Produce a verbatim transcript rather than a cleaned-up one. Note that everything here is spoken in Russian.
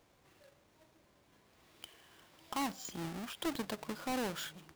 ася ну что ты такой хороший